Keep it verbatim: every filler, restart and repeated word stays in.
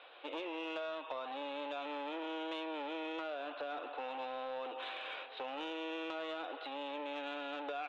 إلا قليلا مما تأكلون ثم يأتي من بعد